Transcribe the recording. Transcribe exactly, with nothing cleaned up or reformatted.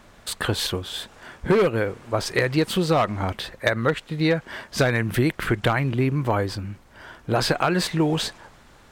Christus. Höre, was er dir zu sagen hat. Er möchte dir seinen Weg für dein Leben weisen. Lasse alles los,